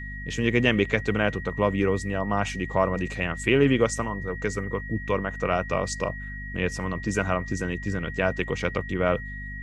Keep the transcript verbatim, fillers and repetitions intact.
és mondjuk egy en bé kettőben el tudtak lavírozni a második, harmadik helyen fél évig, aztán onnantól kezdve, amikor Kutor megtalálta azt a, még egyszer mondom, tizenhárom, tizennégy, tizenöt játékosát, akivel